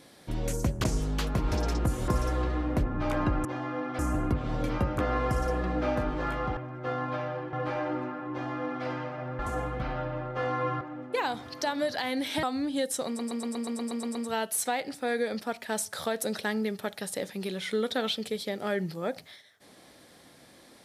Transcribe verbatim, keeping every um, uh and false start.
Damit ein Willkommen hier zu uns, uns, uns, uns, uns, uns, uns, unserer zweiten Folge im Podcast Kreuz und Klang, dem Podcast der Evangelisch-Lutherischen Kirche in Oldenburg.